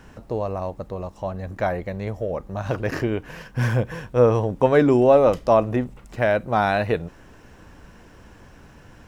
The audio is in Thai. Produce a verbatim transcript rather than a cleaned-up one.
ตัวเรากับตัวละครยังไกลกันนี่โหดมากเลยคือเออผมก็ไม่รู้ว่าแบบตอนที่แคสมาเห็น